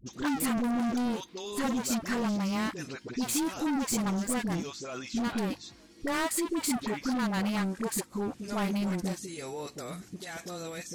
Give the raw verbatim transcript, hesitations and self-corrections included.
del mundo tradisi खालामनाया एसे खम बेसेनाव जागोन नाथाय गासै बेसेनखौ खोनानानै आं गोसोखौ बायनाय मोनदों